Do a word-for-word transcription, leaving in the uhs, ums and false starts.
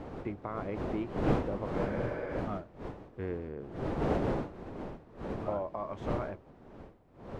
Det er bare ikke, det er ikke helt op at gøre. Nej. Øh, og, og, og så er